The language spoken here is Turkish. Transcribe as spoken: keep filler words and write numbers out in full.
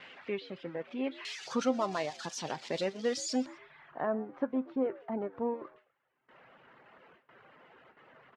bir şekilde değil, kuru mamaya katarak verebilirsin. Ee, tabii ki hani bu